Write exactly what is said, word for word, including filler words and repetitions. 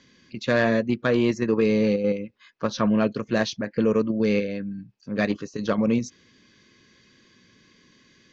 Che c'è dei paesi dove facciamo un altro flashback, loro due, mh, magari festeggiamo noi insieme.